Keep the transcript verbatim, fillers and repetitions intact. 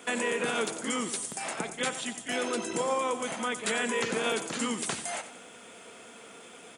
Canada Goose. I got you feeling bored with my Canada Goose.